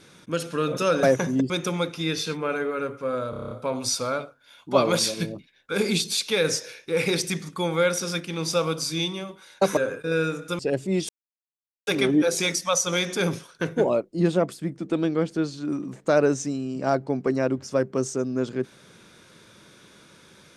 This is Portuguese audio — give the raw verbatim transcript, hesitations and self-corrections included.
Mas pronto, olha, É fixe. estão-me aqui a chamar agora para, para almoçar. Pá, Vai lá, mas vai lá. isto esquece. Este tipo de conversas aqui num sábadozinho, Ah, pá, eh, eh, também é fixe. é que é- assim é que se passa bem o tempo. Claro, e eu já percebi que tu também gostas de estar assim a acompanhar o que se vai passando nas redes